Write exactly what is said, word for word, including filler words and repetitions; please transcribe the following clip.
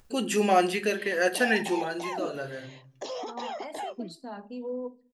कुछ जुमांजी करके, अच्छा नहीं जुमांजी तो अलग है। हाँ ऐसे ही कुछ था कि वो